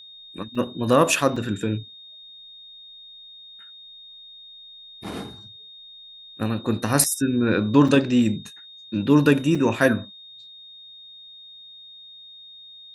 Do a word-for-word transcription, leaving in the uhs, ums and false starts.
ما ما ضربش حد في الفيلم. انا كنت حاسس ان الدور ده جديد، الدور ده جديد وحلو.